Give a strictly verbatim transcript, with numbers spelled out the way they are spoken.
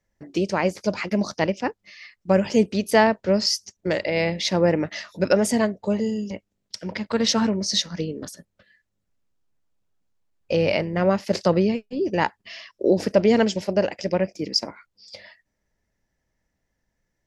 اتغديت وعايزه اطلب حاجه مختلفه، بروح للبيتزا بروست م- آه، شاورما. وبيبقى مثلا كل ممكن كل شهر ونص، شهرين مثلا. آه، انما في الطبيعي لا. وفي الطبيعي انا مش بفضل الاكل بره كتير بصراحه.